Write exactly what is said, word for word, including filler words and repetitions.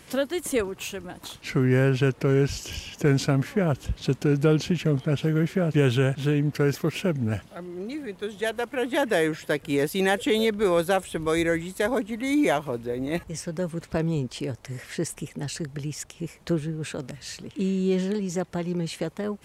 tradycję utrzymać. Czuję, że to jest ten sam świat, że to jest dalszy ciąg naszego świata. Wierzę, że im to jest potrzebne. A nie wiem, to z dziada, pradziada już taki jest. Inaczej nie było zawsze, bo i rodzice chodzili, i ja chodzę, nie? Jest to dowód pamięci o tych wszystkich naszych bliskich, którzy już odeszli. I jeżeli zapalimy światełko,